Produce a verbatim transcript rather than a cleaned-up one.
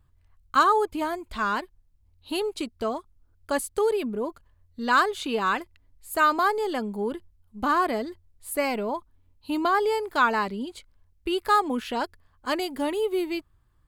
આ ઉદ્યાન થાર, હિમ ચિત્તો, કસ્તુરી મૃગ, લાલ શિયાળ, સામાન્ય લંગૂર, ભારલ, સેરો, હિમાલયન કાળા રીંછ, પીકા મૂષક અને ઘણી વિવિધ